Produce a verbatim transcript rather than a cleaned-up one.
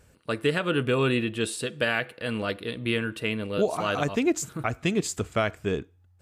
Like they have an ability to just sit back and like be entertained and let well, it slide I, off. I think it's I think it's the fact that